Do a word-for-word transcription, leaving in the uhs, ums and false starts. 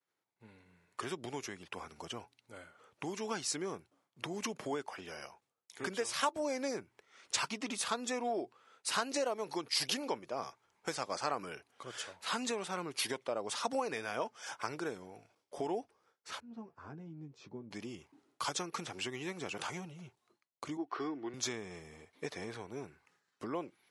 음. 그래서 무노조 얘기를 또 하는 거죠. 네. 노조가 있으면 노조보에 걸려요. 그렇죠. 근데 사보에는 자기들이 산재로 산재라면 그건 죽인 겁니다. 회사가 사람을. 그렇죠. 산재로 사람을 죽였다라고 사보에 내나요? 안 그래요. 고로 삼성 안에 있는 직원들이 가장 큰 잠재적인 희생자죠. 당연히. 그리고 그 문제에 대해서는 물론